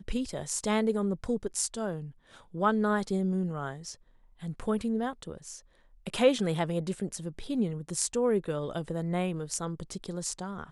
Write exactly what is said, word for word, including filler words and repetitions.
Peter standing on the pulpit stone, one night ere moonrise, and pointing them out to us, occasionally having a difference of opinion with the story girl over the name of some particular star.